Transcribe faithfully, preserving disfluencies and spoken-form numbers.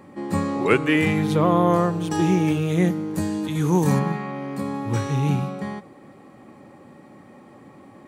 Would these arms be in your way?